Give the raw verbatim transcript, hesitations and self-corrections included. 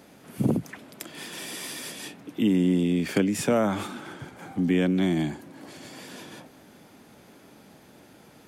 Y Felisa viene